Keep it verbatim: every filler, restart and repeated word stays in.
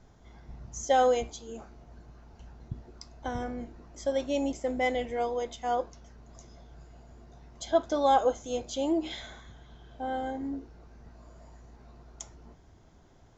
so itchy. Um, so they gave me some Benadryl, which helped. Which helped a lot with the itching. Um,